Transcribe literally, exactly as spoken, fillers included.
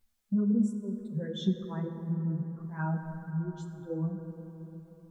Nobody spoke to her as she glided through the crowd and reached the door.